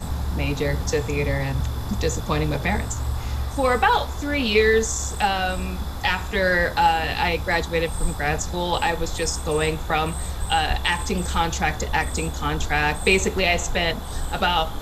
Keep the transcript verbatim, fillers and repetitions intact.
major to theater and disappointing my parents. For about three years um, after uh, I graduated from grad school, I was just going from uh, acting contract to acting contract. Basically, I spent about